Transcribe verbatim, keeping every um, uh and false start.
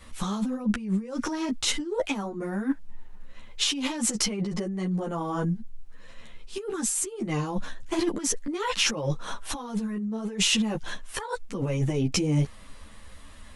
Father'll be real glad too, Elmer." She hesitated and then went on. "You must see now that it was natural Father and Mother should have felt the way they did.